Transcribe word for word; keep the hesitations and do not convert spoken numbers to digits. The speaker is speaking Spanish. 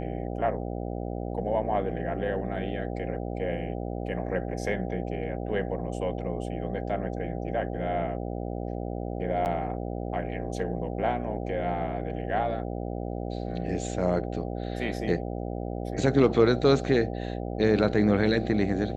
Eh, claro, ¿cómo vamos a delegarle a una I A que, que, que nos represente, que actúe por nosotros? ¿Y dónde está nuestra identidad? ¿Queda, queda en un segundo plano? ¿Queda delegada? Exacto. Sí, sí. Eh, sí. Exacto, lo peor de todo es que eh, la tecnología y la inteligencia